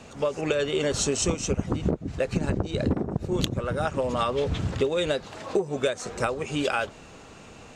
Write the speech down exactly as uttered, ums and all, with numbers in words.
baad u leedahay inaad soo soo sharaxdid laakiin haddii aad fooska laga roonaado dee waa inaad u hogaansataa wixii aad